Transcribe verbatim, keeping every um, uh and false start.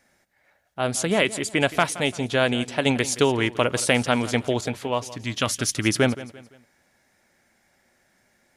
Um, so yeah, it's, it's been a fascinating journey telling this story, but at the same time it was important for us to do justice to these women.